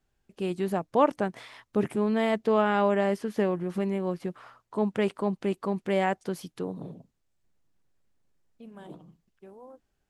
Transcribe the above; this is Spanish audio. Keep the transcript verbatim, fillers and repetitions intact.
que ellos aportan, porque una de toda hora eso se volvió fue negocio, compra y compra y compra datos y todo. Imagínate, yo